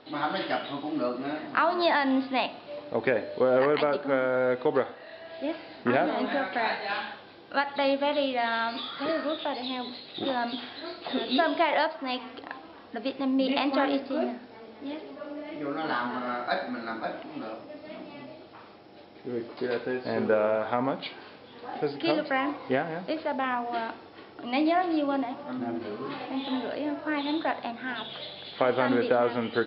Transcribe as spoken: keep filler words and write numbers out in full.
Mà không chụp thôi cũng được nữa. Only on snake. Okay. Well, what about uh, cobra? Yes. You have? And cobra. But they very uh, very good for the health. Um, some kind of snake, the Vietnamese enjoy eating. Yes. Dù nó làm ít mình làm ít cũng được. And uh, how much? Kilogram. Yeah, yeah. It's about. Uh, Nếu nhớ nhiều hơn này, năm trăm rưỡi, five hundred and half. Five hundred thousand per